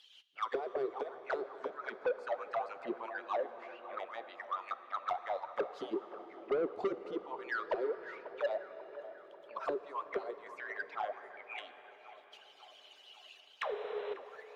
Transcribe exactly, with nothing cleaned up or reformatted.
Now, God might literally put seven thousand people in your life. You know, maybe I'm not, I'm not God, but He will put people in your life that will help you and guide you through your time of need.